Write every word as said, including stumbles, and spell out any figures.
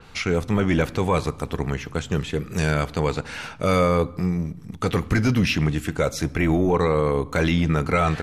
Автомобиль АвтоВАЗа, к которому мы еще коснемся, АвтоВАЗа, который к предыдущей модификации Приора, Калина, Грант,